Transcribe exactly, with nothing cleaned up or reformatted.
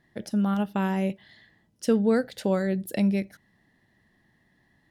to modify, to work towards and get